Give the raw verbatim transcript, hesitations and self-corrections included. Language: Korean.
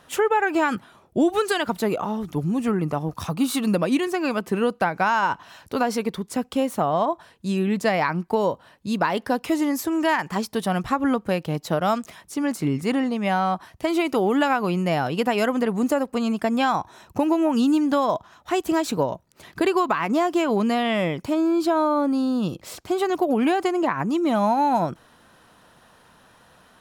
출발하기 한 오 분 전에 갑자기 아 너무 졸린다 아, 가기 싫은데 막 이런 생각이 막 들었다가 또 다시 이렇게 도착해서 이 의자에 앉고 이 마이크가 켜지는 순간 다시 또 저는 파블로프의 개처럼 침을 질질 흘리며 텐션이 또 올라가고 있네요. 이게 다 여러분들의 문자 덕분이니까요. 공공공이 님도 화이팅 하시고, 그리고 만약에 오늘 텐션이 텐션을 꼭 올려야 되는 게 아니면